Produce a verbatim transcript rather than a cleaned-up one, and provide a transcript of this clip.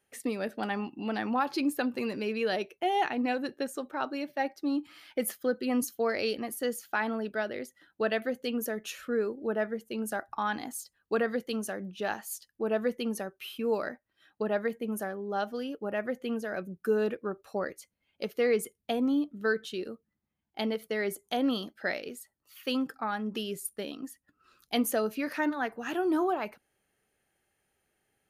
me with when I'm when I'm watching something that maybe like, eh, I know that this will probably affect me. It's Philippians four eight, and it says, finally, brothers, whatever things are true, whatever things are honest, whatever things are just, whatever things are pure, whatever things are lovely, whatever things are of good report, if there is any virtue, and if there is any praise, think on these things. And so if you're kind of like, well, I don't know what I